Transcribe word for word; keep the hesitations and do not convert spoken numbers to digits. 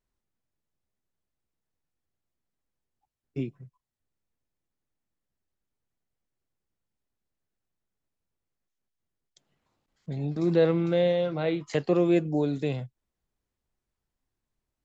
ठीक है। हिंदू धर्म में भाई चतुर्वेद बोलते हैं।